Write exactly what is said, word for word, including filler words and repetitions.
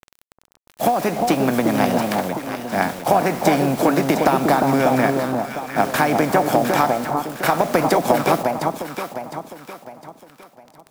ข้อเท็จจริงมันเป็นยังไงล่ะข้อเท็จจริงคนที่ติดตามการเมืองเนี่ยใครเป็นเจ้าของพรรคคำว่าเป็นเจ้าของพรรค